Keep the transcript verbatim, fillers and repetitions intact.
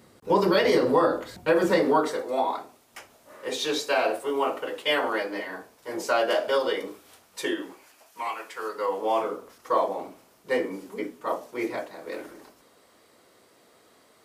Well, the radio works. Everything works at one. It's just that if we want to put a camera in there inside that building to monitor the water problem, then we'd, probably, we'd have to have internet.